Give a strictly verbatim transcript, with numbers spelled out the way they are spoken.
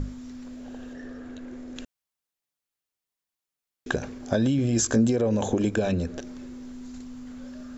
Оливия Искандеровна хулиганит.